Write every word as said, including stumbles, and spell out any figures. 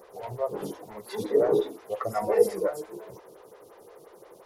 bagomba kumukirira bakanamurinda